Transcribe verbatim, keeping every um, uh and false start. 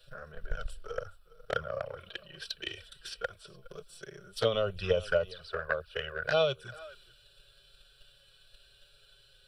Or maybe that's the... But no, that one did used to be expensive. Let's see. The Sonar D S X was sort of our favorite. Oh, it's... it's